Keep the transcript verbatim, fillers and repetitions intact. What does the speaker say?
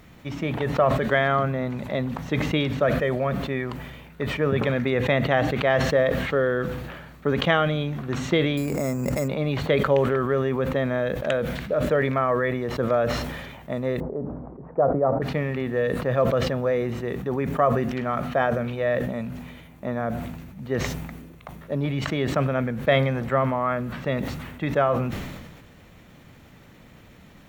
D C gets off the ground and, and succeeds like they want to, it's really going to be a fantastic asset for for the county, the city, and, and any stakeholder really within a, a, a thirty-mile radius of us. And it, it's got the opportunity to, to help us in ways that, that we probably do not fathom yet. And and I just, an E D C is something I've been banging the drum on since two thousand